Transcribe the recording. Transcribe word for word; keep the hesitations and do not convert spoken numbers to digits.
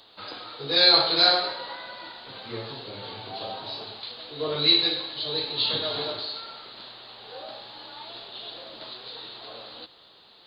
And then after that, yeah, we're going to leave them so they can share that with us.